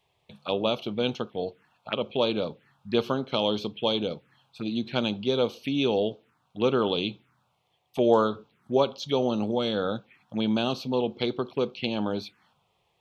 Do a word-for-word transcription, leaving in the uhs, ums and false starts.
a left ventricle out of Play-Doh, different colors of Play-Doh, so that you kind of get a feel, literally, for what's going where. And we mount some little paperclip cameras